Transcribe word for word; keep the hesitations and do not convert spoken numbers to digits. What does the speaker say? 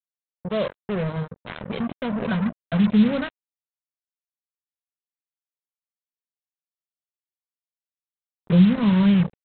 vợ của diễn viên Vũ đóng đóng chính luôn á. Đúng rồi.